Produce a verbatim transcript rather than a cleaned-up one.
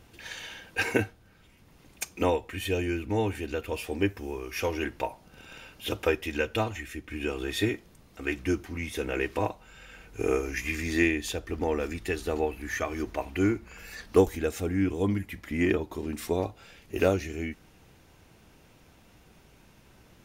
Non, plus sérieusement, je viens de la transformer pour changer le pas. Ça n'a pas été de la tarte, j'ai fait plusieurs essais. Avec deux poulies, ça n'allait pas. Euh, je divisais simplement la vitesse d'avance du chariot par deux. Donc il a fallu remultiplier encore une fois. Et là, j'ai réussi.